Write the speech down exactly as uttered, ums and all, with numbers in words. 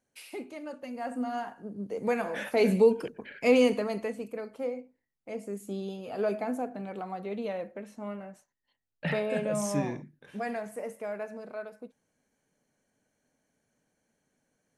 que no tengas nada, de- bueno, Facebook, evidentemente sí creo que ese sí lo alcanza a tener la mayoría de personas, pero Sí. bueno, es, es que ahora es muy raro escuchar